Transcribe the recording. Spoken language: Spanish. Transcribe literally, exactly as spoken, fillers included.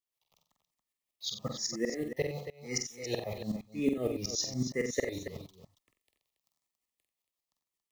Su presidente es el argentino Vicente Seido.